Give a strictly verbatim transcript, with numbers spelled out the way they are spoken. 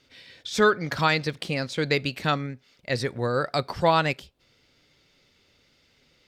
certain kinds of cancer, they become, as it were, a chronic